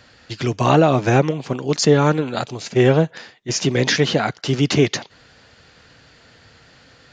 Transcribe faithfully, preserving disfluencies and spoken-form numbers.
Die globale Erwärmung von Ozeanen und Atmosphäre ist die menschliche Aktivität.